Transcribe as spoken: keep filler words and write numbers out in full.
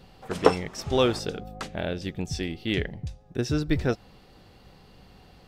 for being explosive, as you can see here. This is because